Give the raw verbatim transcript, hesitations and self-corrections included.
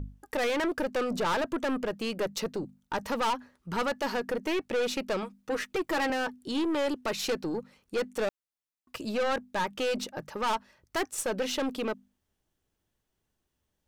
क्रयणं कृतं जालपुटं प्रति गच्छतु अथवा भवतः कृते प्रेषितं पुष्टिकरण ईमेल् पश्यतु यत्र योर पैकेज अथवा तत्सदृशं किमपि